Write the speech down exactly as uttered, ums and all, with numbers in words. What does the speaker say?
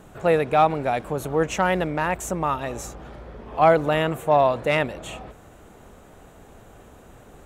Play the Goblin Guy because we're trying to maximize our landfall damage.